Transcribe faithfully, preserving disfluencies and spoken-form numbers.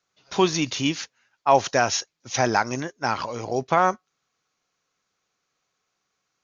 positiv auf das Verlangen nach Europa?